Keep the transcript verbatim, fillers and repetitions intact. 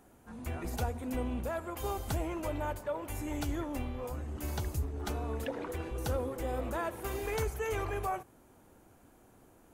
It's like an unbearable pain when I don't see you. So damn bad for me, still you be one.